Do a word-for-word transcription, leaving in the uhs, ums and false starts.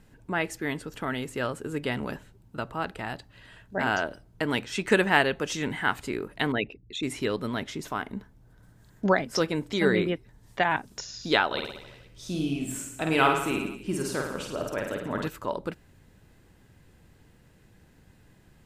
my experience with torn A C Ls is again with the podcat. Right. Uh, and like she could have had it, but she didn't have to. And like she's healed and like she's fine. Right. So like in theory. So maybe that. Yeah, like he's, I mean, obviously he's a surfer, so that's why it's like more difficult. But